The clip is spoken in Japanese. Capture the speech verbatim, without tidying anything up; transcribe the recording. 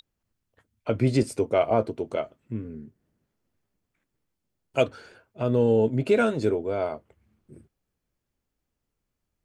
あ、美術とかアートとか。うん。あと、あの、ミケランジェロが、